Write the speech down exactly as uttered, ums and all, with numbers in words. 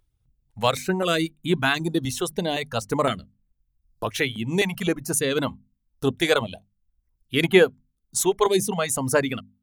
വർഷങ്ങളായി ഈ ബാങ്കിന്റെ വിശ്വസ്തനായ കസ്റ്റമറാണ്, പക്ഷേ ഇന്ന് എനിക്ക് ലഭിച്ച സേവനം തൃപ്തികരമല്ല. എനിക്ക് സൂപ്പർവൈസറുമായി സംസാരിക്കണം.